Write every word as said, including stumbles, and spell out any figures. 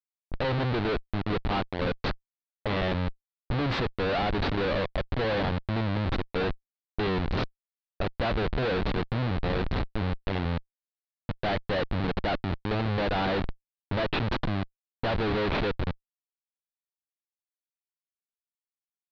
element of it is the apocalypse, and Lucifer, obviously a, a play on Lucifer, is a devil force or demon force, and, and the fact that he's got these long red eyes, connections to devil worship,